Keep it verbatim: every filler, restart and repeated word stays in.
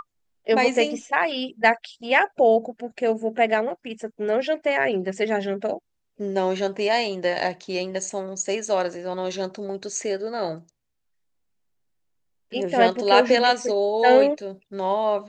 Eu vou Mas ter que em... sair daqui a pouco porque eu vou pegar uma pizza. Não jantei ainda. Você já jantou? não jantei ainda. Aqui ainda são seis horas, então eu não janto muito cedo, não. Eu Então, é janto porque lá o Júlio pelas foi tão. oito, nove.